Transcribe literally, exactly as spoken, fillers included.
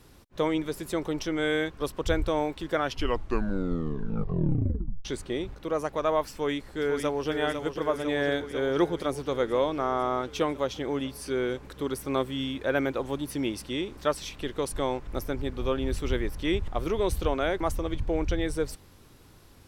Tą inwestycją kończymy rozpoczętą kilkanaście lat temu Wszystkiej, która zakładała w swoich, swoich założeniach założenia, wyprowadzenie założenia, ruchu tranzytowego na ciąg właśnie ulic, który stanowi element obwodnicy miejskiej, trasę siekierkowską, następnie do Doliny Służewieckiej, a w drugą stronę ma stanowić połączenie ze